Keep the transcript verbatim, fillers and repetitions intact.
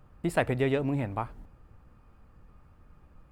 ที่ใส่เพชรเยอะๆมึงเห็นปะ